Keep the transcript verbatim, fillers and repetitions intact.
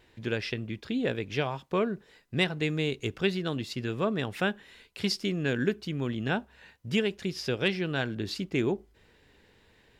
de la chaîne du Tri avec Gérard Paul, maire d'Aimé et président du Cidevom, et enfin Christine Leti-Molina, directrice régionale de Citeo.